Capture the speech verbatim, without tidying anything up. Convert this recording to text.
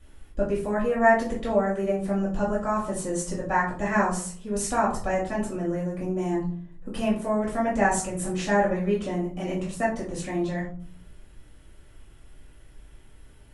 But before he arrived at the door leading from the public offices to the back of the house, he was stopped by a gentlemanly-looking man, who came forward from a desk in some shadowy region and intercepted the stranger.